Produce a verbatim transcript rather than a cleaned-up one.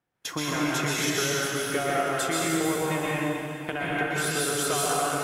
Between our two strips, we've got two four pin connectors that are solid.